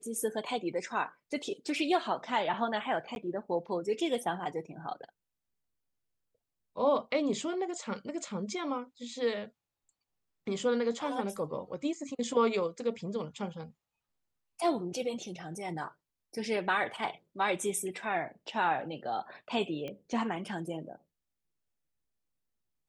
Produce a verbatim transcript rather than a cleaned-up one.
祭司和泰迪的串儿，就挺就是又好看，然后呢还有泰迪的活泼，我觉得这个想法就挺好的。哦，哎，你说那个常那个常见吗？就是你说的那个串串的狗狗，我第一次听说有这个品种的串串。在我们这边挺常见的，就是马尔泰、马尔济斯串儿串儿那个泰迪，这还蛮常见的。